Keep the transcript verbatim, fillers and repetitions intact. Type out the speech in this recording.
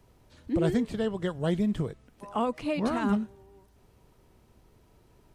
But mm-hmm. I think today we'll get right into it. Okay, We're Tom.